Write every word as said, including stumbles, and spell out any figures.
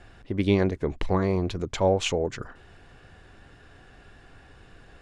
He began to complain to the tall soldier.